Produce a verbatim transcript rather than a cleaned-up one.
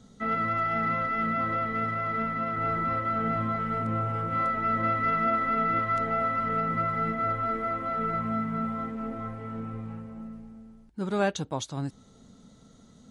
Dobroveče, poštovani.